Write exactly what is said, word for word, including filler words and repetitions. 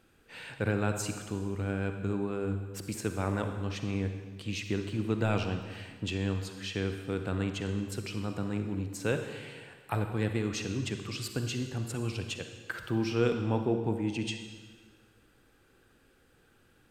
relacji, które były spisywane odnośnie jakichś wielkich wydarzeń dziejących się w danej dzielnicy czy na danej ulicy, ale pojawiają się ludzie, którzy spędzili tam całe życie, którzy mogą powiedzieć: